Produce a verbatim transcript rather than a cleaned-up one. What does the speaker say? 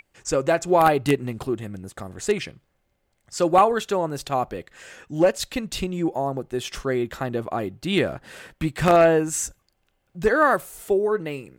So that's why I didn't include him in this conversation. So while we're still on this topic, let's continue on with this trade kind of idea, because there are four names